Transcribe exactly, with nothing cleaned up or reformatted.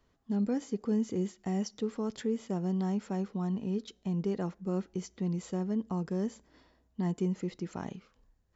Number sequence is S two four three seven nine five one H and date of birth is twenty seven August nineteen fifty five.